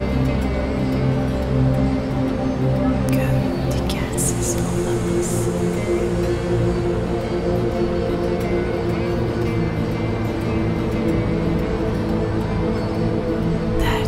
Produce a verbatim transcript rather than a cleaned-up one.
Dikensiz olamaz.